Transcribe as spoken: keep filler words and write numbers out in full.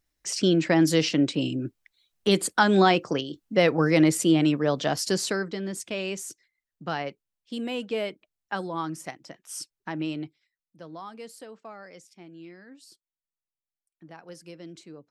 sixteen transition team, it's unlikely that we're going to see any real justice served in this case, but he may get a long sentence. I mean, the longest so far is ten years. That was given to a